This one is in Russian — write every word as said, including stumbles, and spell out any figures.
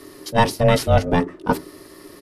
Государственной службы